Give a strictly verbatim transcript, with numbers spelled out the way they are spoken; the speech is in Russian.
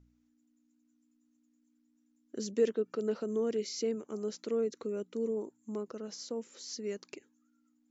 сбер как на хоноре семь а настроить клавиатуру макросов светке